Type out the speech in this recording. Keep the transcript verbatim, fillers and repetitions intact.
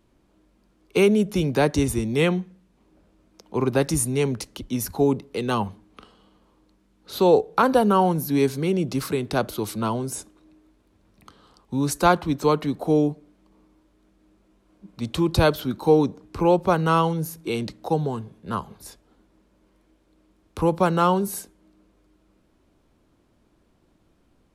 anything that has a name or that is named is called a noun. So under nouns, we have many different types of nouns. We will start with what we call the two types we call proper nouns and common nouns. Proper nouns